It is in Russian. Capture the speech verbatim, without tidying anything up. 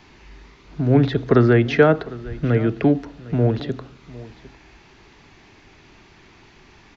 мультик про зайчат на ютуб мультик